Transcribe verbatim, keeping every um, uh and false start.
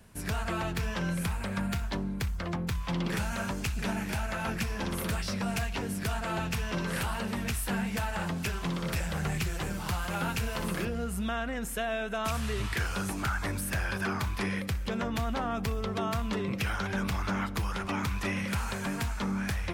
Kara kız, kara, kara, kara kız, kaşı kara göz, kara kız, kalbimi sen yarattın, demene gülüm hara kız. Kız benim sevdamdik, kız benim sevdamdik, gönlüm ona kurbandik, gönlüm ona kurbandik.